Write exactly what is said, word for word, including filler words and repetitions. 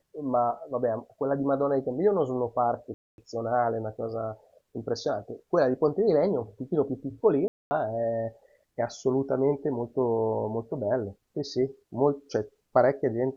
ma vabbè, quella di Madonna di Campiglio non sono parchi eccezionale, una cosa impressionante. Quella di Ponte di Legno, un pochino più piccolina, è, è assolutamente molto, molto bello. Sì, sì, mol- c'è parecchia gente